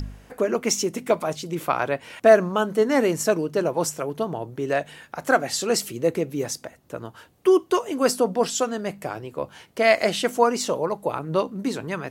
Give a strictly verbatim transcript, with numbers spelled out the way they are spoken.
quello che siete capaci di fare per mantenere in salute la vostra automobile attraverso le sfide che vi aspettano. Tutto in questo borsone meccanico che esce fuori solo quando bisogna mettere